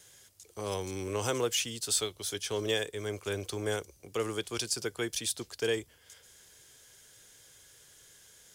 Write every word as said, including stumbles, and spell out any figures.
Mnohem lepší, co se jako svědčilo mě i mým klientům, je opravdu vytvořit si takový přístup, který